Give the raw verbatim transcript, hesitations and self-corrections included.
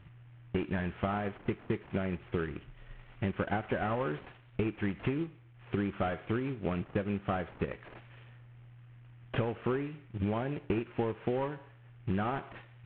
eight nine five, six six nine three. And for after hours, eight three two, three five three, one seven five six. Toll free, one eight four four, N O T